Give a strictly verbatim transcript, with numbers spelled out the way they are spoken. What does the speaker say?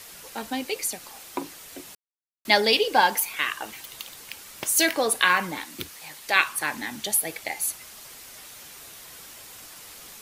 of my big circle. Now ladybugs have circles on them. They have dots on them, just like this.